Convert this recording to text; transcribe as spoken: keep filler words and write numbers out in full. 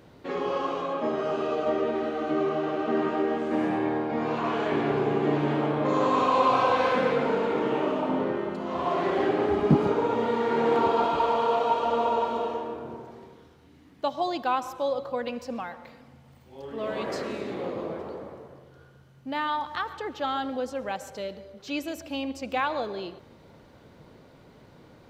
The Holy Gospel according to Mark. Glory to you, O Lord. Now, after John was arrested, Jesus came to Galilee.